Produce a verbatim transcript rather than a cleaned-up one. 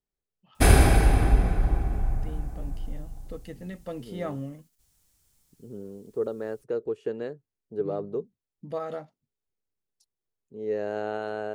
तीन पंखियां तो कितने पंखियां हम्म हुई? हम्म थोड़ा मैथ्स का क्वेश्चन है, जवाब दो। बारह। यार